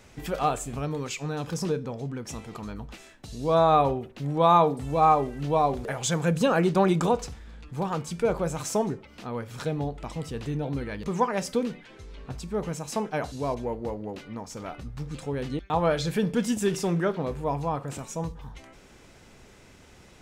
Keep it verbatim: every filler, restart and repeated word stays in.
Ah, c'est vraiment moche. On a l'impression d'être dans Roblox un peu quand même. Waouh, waouh, waouh, waouh. Alors j'aimerais bien aller dans les grottes, voir un petit peu à quoi ça ressemble. Ah ouais, vraiment. Par contre, il y a d'énormes lags. On peut voir la stone, un petit peu à quoi ça ressemble. Alors, waouh, waouh, waouh, waouh. Non, ça va beaucoup trop laguer. Alors voilà, j'ai fait une petite sélection de blocs. On va pouvoir voir à quoi ça ressemble.